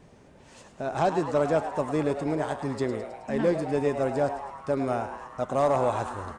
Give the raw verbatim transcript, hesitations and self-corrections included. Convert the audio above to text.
هذه الدرجات التفضيلية منحت للجميع، أي لا يوجد لديه درجات تم إقرارها وحذفها.